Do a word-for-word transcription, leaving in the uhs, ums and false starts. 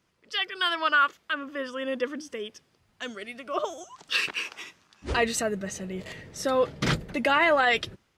Checked another one off. I'm officially in a different state. I'm ready to go home. I just had the best idea. So the guy I like